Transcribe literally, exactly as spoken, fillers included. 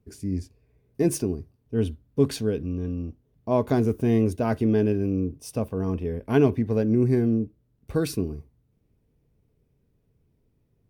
sixties instantly. There's books written and all kinds of things documented and stuff around here. I know people that knew him personally.